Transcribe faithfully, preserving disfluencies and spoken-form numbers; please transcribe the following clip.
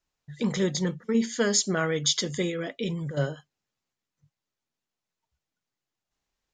including a brief first marriage to Vera Inber.